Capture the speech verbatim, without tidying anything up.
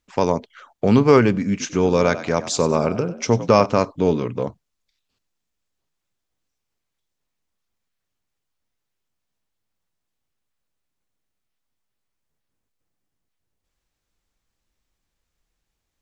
falan. Onu böyle bir üçlü olarak yapsalardı çok daha tatlı olurdu.